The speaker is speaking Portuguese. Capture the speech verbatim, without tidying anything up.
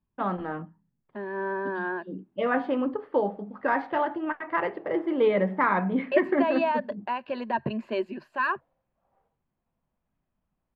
Ana. Ah, Eu achei muito fofo, porque eu acho que ela tem uma cara de brasileira, sabe? esse daí é, é aquele da Princesa e o Sapo?